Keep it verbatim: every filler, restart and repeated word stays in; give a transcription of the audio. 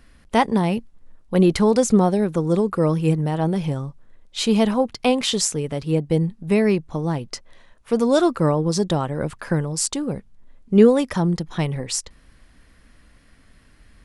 That night, when he told his mother of the little girl he had met on the hill, she had hoped anxiously that he had been very polite, for the little girl was a daughter of Colonel Stuart, newly come to Pinehurst.